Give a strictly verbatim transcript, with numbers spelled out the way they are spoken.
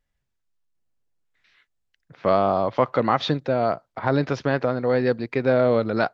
ففكر، معرفش انت هل انت سمعت عن الرواية دي قبل كده ولا لا.